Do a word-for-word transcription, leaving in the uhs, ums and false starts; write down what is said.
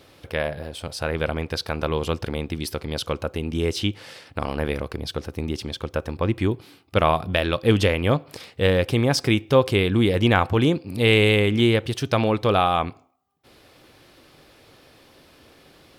perché eh, sarei veramente scandaloso altrimenti, visto che mi ascoltate in dieci. No, non è vero che mi ascoltate in dieci, mi ascoltate un po' di più, però bello. Eugenio, eh, che mi ha scritto che lui è di Napoli e gli è piaciuta molto la